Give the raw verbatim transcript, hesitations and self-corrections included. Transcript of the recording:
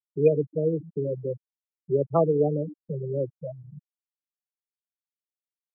We had a place where the, we had how to run it, and we had um,